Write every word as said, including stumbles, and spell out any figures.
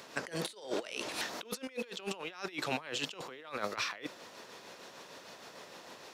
跟作为。独自面对种种压力，恐怕也是这回让两个孩